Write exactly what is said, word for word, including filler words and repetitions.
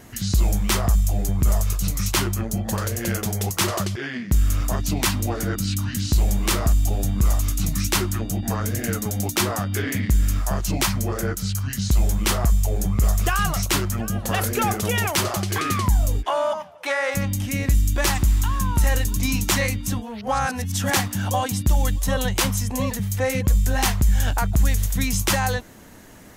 He's on lock, on lock, two-stepping with my hand on my Glock. Ayy, I told you I had the streets on lock, on lock, two-stepping with my hand on my Glock. Ayy, I told you I had the streets on lock, on lock, two-stepping with my hand on my Glock. Ayy. Okay, the kid is back. Tell the D J to rewind the track. All your storytelling inches need to fade to black. I quit freestyling.